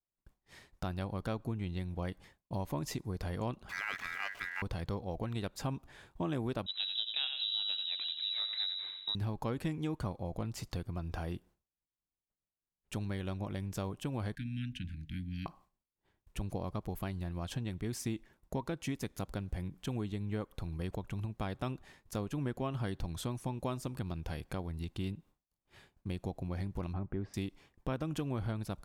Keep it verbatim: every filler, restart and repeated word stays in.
但有外交官員認為，俄方撤回提案會提到俄軍嘅入侵，安理會特然後改傾要求俄軍撤退嘅問題。中美兩國領袖將會喺今晚進行對話。中國外交部發言人華春瑩表示，國家主席習近平將會應約同美國總統拜登就中美關係同雙方關心嘅問題交換意見。美國國務卿布林肯表示，拜登將會向習